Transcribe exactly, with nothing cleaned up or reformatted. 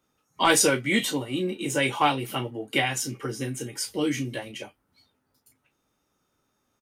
Isobutylene is a highly flammable gas and presents an explosion danger.